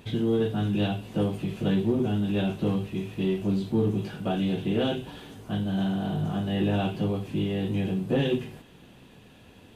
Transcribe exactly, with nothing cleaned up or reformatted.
الولد أنا لعبت توا في فرايبورغ، أنا لعب توا في في فولسبورغ وتحب عليه الريال، أنا أنا لعب توا في نيورنبرغ.